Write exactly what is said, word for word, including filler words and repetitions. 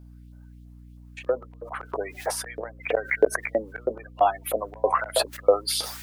She read the book quickly, savoring the characteristic invisibly to mind from the well-crafted prose.